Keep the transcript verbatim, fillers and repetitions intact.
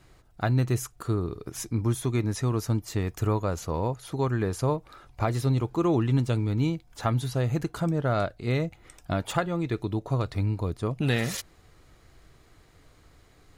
안내데스크 물속에 있는 세월호 선체에 들어가서 수거를 내서 바지선이로 끌어올리는 장면이 잠수사의 헤드카메라에 촬영이 됐고 녹화가 된 거죠. 네.